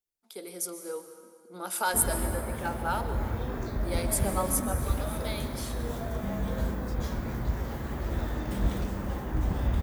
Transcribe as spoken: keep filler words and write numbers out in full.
que ele resolveu uma fase da vida ter cavalo, e aí os cavalos ficavam na frente.